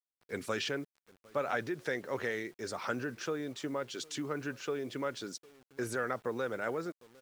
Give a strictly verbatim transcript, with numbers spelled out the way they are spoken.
inflation. But I did think, okay, is one hundred trillion too much? Is two hundred trillion too much? Is is there an upper limit? I wasn't